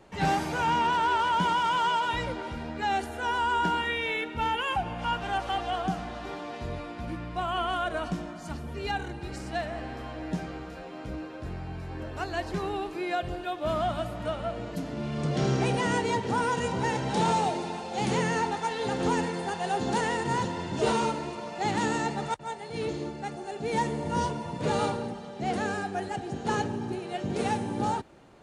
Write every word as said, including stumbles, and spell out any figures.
La lluvia no basta y nadie por respeto te amo con la fuerza de los veros, yo te amo con el ímpetu del viento, yo te amo en la distancia y en el tiempo.